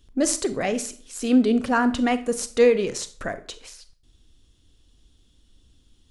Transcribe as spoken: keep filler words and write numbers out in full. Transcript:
Mister Gracie seemed inclined to make the sturdiest protest.